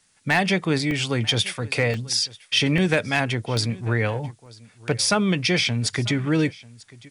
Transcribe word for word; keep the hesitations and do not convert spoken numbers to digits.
Magic was usually just for kids. She knew that magic wasn't real, but some magicians could do really